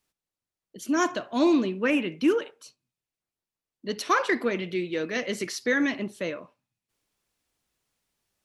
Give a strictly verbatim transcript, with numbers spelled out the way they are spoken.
It's not the only way to do it. The tantric way to do yoga is experiment and fail.